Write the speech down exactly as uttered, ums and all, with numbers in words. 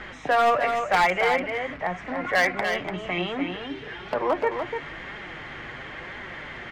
so excited. That's going to drive me insane. But look at, look at